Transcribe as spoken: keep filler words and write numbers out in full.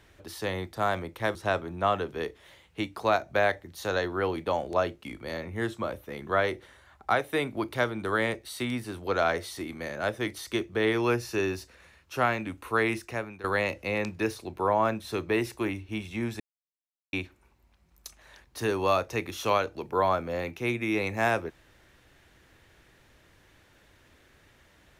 At the same time, and Kev's having none of it, he clapped back and said, I really don't like you, man. And here's my thing, right? I think what Kevin Durant sees is what I see, man. I think Skip Bayless is trying to praise Kevin Durant and diss LeBron. So basically, he's using to uh, take a shot at LeBron, man. K D ain't having it.